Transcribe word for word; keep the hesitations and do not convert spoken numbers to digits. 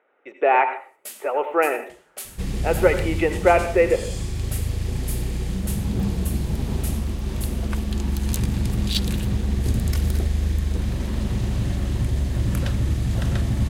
He's back. Tell a friend. That's right, Keegan's proud to say that...